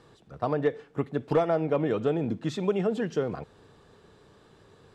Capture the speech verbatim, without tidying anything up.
다만 이제 그렇게 이제 불안한 감을 여전히 느끼신 분이 현실적으로 많.